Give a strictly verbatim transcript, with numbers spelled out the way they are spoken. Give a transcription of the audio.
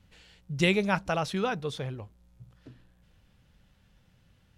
lleguen hasta la ciudad, entonces los